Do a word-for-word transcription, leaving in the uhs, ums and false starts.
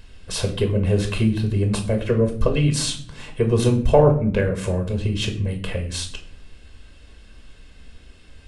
had given his key to the Inspector of Police. It was important, therefore, that he should make haste.